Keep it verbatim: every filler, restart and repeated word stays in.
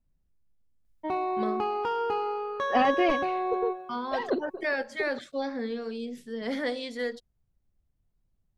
吗？啊，对，哦，这个这个这个出的很有意思，一直